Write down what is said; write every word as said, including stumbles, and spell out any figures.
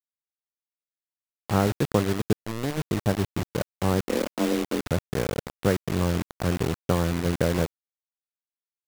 I was just wondering, because I've never seem to have issues with that either. I mean, blood pressure, breaking lines and or time, then going over